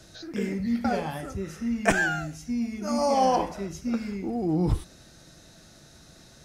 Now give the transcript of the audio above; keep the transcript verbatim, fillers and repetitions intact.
E mi piace, sì, sì, no. Mi piace, sì. Uh.